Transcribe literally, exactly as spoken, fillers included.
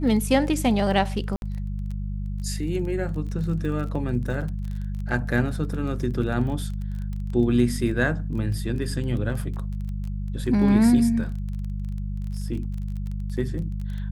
mención diseño gráfico. Sí, mira, justo eso te iba a comentar. Acá nosotros nos titulamos publicidad, mención diseño gráfico. Yo soy publicista. Mm. Sí, sí, sí.